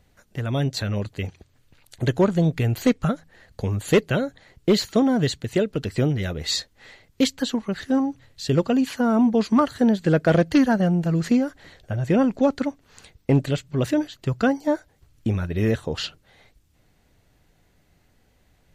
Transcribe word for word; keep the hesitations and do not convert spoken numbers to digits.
de la Mancha Norte. Recuerden que en Cepa, con Z, es Zona de Especial Protección de Aves. Esta subregión se localiza a ambos márgenes de la carretera de Andalucía, la Nacional cuatro, entre las poblaciones de Ocaña y Madridejos.